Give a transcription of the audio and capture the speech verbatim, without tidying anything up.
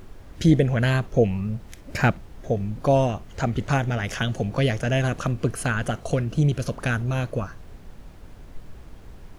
พี่เป็นหัวหน้าผมครับผมก็ทำผิดพลาดมาหลายครั้งผมก็อยากจะได้รับคำปรึกษาจากคนที่มีประสบการณ์มากกว่า